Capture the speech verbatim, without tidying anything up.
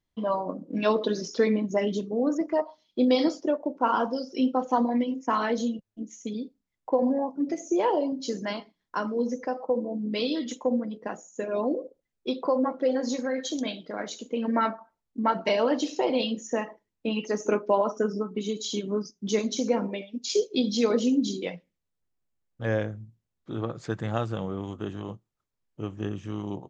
no, em outros streamings aí de música e menos preocupados em passar uma mensagem em si, como acontecia antes, né? A música como meio de comunicação e como apenas divertimento. Eu acho que tem uma, uma bela diferença entre as propostas, os objetivos de antigamente e de hoje em dia. É, você tem razão. Eu vejo, eu vejo